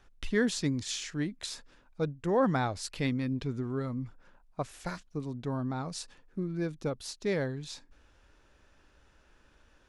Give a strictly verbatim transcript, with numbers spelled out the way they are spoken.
piercing shrieks, a dormouse came into the room, a fat little dormouse who lived upstairs.